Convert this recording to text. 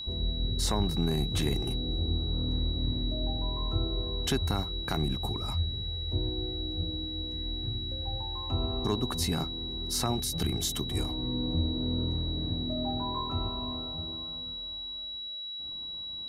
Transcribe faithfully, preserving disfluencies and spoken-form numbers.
Sądny dzień. Czyta Kamil Kula. Produkcja Soundstream Studio.